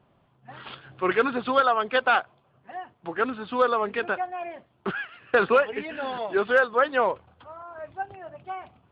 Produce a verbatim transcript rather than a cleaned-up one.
¿Por qué no se sube a la banqueta? ¿Eh? ¿Por qué no se sube a la banqueta? ¿Quién eres? El dueño. Yo soy el dueño. Oh, ¿el dueño de qué?